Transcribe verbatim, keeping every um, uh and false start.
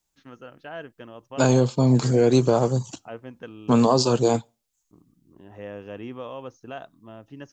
مثلا مش عارف، كانوا اطفال ايوه عادي. فاهم، غريبة يا عبد. عارف انت ال... منه ازهر يعني. هي غريبة اه، بس لا، ما في ناس